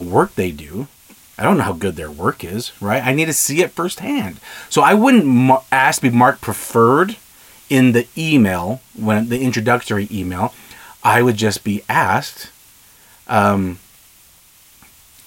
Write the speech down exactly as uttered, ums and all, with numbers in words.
work they do. I don't know how good their work is, right? I need to see it firsthand. So I wouldn't mar- ask to be marked preferred in the email, when the introductory email. I would just be asked, um,